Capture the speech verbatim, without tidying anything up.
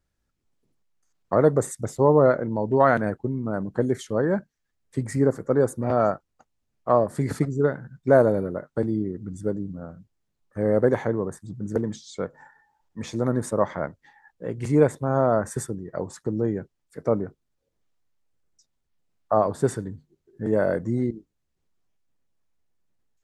هقول لك، بس بس هو الموضوع يعني هيكون مكلف شويه. في جزيره في ايطاليا اسمها، اه في في جزيره، لا لا لا لا لا، بالي بالنسبه لي ما، هي بالي حلوه بس بالنسبه لي مش مش اللي انا نفسي اروحها يعني. جزيره اسمها سيسيلي او صقليه في ايطاليا. اه او سيسيلي، هي دي.